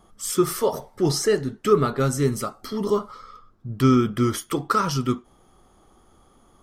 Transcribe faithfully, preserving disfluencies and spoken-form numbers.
Ce fort possède deux magasins à poudre de de stockage de